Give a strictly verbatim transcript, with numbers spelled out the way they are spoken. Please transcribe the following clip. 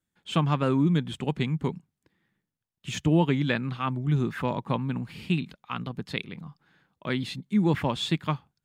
som har været ude med de store penge på. De store rige lande har mulighed for at komme med nogle helt andre betalinger. Og i sin iver for at sikre